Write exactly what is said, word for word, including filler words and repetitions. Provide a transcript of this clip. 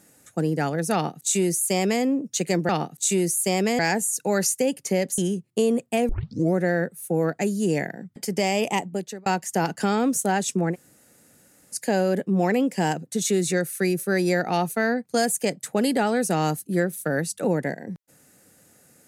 twenty dollars off. Choose salmon, chicken broth, choose salmon breasts, or steak tips in every order for a year. Today at butcherbox.com slash morning. Code MORNINGCUP to choose your free for a year offer, plus get twenty dollars off your first order.